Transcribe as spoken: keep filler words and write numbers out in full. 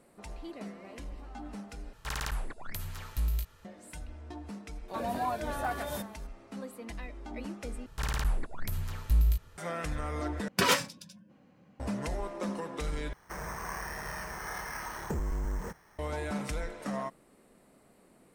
Peter, right? One more, two seconds. Listen, are, are you busy?